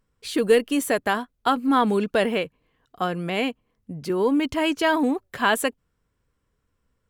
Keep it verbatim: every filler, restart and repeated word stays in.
sugar کی سطح اب معمول پر ہے اور میں جو مٹھائی چاہوں کھا سکتا